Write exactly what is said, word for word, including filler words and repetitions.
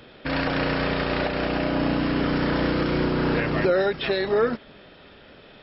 Third chamber.